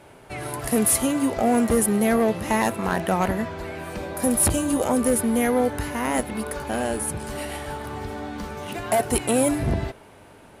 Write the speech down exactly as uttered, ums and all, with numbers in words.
Continue on this narrow path, my daughter. Continue on this narrow path, because at the end,